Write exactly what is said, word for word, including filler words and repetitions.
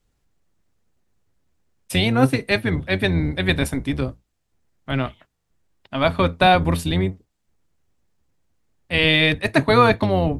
Sí, no, sí, es bien, es bien, es bien decentito. Bueno, abajo está Burst Limit. Eh, este juego es como